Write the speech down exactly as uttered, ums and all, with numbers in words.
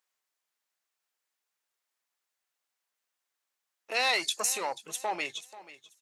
É, e tipo assim, ó, principalmente.